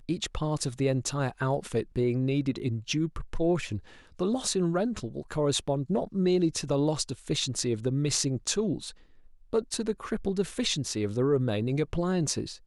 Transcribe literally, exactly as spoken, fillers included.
each part of the entire outfit being needed in due proportion, the loss in rental will correspond not merely to the lost efficiency of the missing tools, but to the crippled efficiency of the remaining appliances.